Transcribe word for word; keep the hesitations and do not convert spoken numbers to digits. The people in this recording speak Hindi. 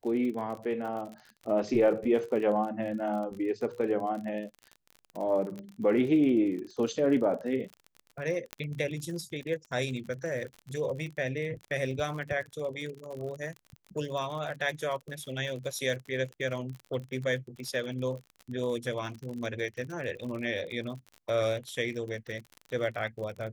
कोई वहाँ पे ना सीआरपीएफ का जवान है ना बीएसएफ का जवान है, और बड़ी ही सोचने वाली बात है ये। अरे इंटेलिजेंस फेलियर था ही नहीं, पता है जो अभी पहले पहलगाम अटैक जो अभी हुआ वो है, पुलवामा अटैक जो आपने सुना ही होगा, सीआरपीएफ के around forty five forty seven लोग जो जवान थे वो मर गए थे ना, उन्होंने यू नो शहीद हो गए थे जब अटैक हुआ था।